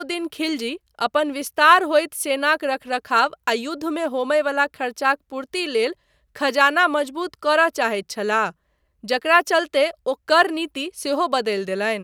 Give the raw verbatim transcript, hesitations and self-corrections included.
दिन खिलजी अपन विस्तार होइत सेनाक रखरखाव आ युद्धमे होमय वला खर्चाक पूर्ति लेल खजाना मजबूत करय चाहैत छलाह, जकरा चलते ओ कर नीति सेहो बदलि देलनि।